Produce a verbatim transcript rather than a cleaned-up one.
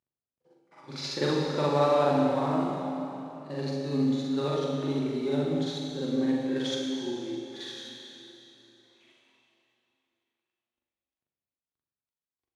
El seu cabal anual és d'uns dos milions de metres cúbics.